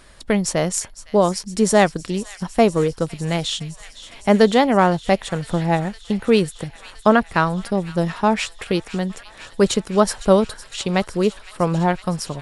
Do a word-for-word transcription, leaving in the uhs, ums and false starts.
Princess was deservedly a favorite of the nation, and the general affection for her increased on account of the harsh treatment which it was thought she met with from her consort.